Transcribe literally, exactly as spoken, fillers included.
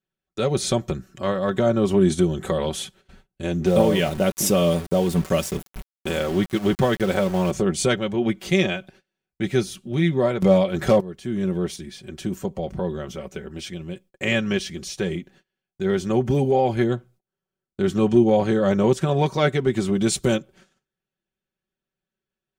That was something. Our our guy knows what he's doing, Carlos. And uh, oh yeah, that's uh, that was impressive. Yeah, we could we probably could have had him on a third segment, but we can't because we write about and cover two universities and two football programs out there, Michigan and Michigan State. There is no blue wall here. There's no blue wall here. I know it's going to look like it because we just spent